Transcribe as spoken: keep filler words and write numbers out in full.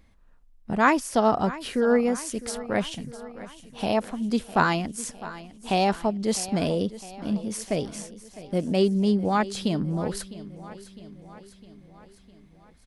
But I saw a curious expression, half of defiance, half of dismay in his face, that made me watch him most